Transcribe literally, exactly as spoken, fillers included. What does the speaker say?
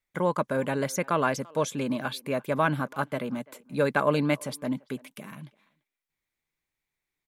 ruokapöydälle sekalaiset posliiniastiat ja vanhat aterimet, joita olin metsästänyt pitkään.